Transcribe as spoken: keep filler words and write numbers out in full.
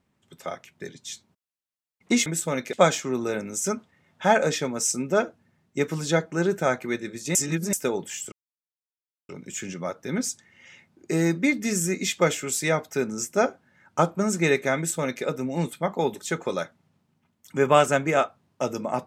bu takipler için. İş bir sonraki başvurularınızın her aşamasında yapılacakları takip edebileceğiniz bir liste oluşturun. Üçüncü maddemiz. Bir dizi iş başvurusu yaptığınızda atmanız gereken bir sonraki adımı unutmak oldukça kolay. Ve bazen bir adımı